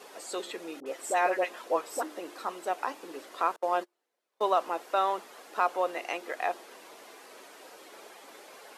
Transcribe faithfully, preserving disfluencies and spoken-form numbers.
a social media Saturday, or if something comes up, I can just pop on, pull up my phone, pop on the Anchor F